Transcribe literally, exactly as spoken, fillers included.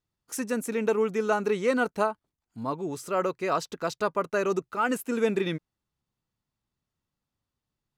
Oxygen cylinder ಉಳ್ದಿಲ್ಲ ಅಂದ್ರೆ ಏನರ್ಥ?! ಮಗು ಉಸ್ರಾಡೋಕೆ ಅಷ್ಟ್ ಕಷ್ಟ ಪಡ್ತಾ ಇರೋದು ಕಾಣಿಸ್ತಿಲ್ವೇನ್ರಿ ನಿಮ್ಗೆ?!